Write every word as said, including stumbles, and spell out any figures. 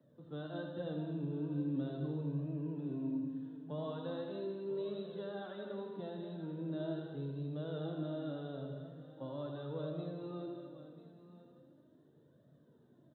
فأتمهن قال إني جاعلك للناس إماما قال ومن